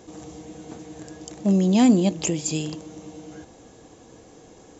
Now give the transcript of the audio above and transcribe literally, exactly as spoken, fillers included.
у меня нет друзей